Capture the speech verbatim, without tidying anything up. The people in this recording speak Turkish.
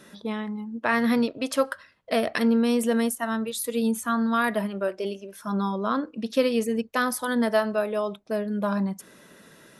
Yani, ben, hani, birçok, eee, anime izlemeyi seven bir sürü insan vardı, hani, böyle deli gibi fanı olan. Bir kere izledikten sonra neden böyle olduklarını daha net